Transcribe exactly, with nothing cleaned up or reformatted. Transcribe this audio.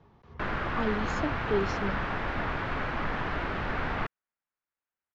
алиса песня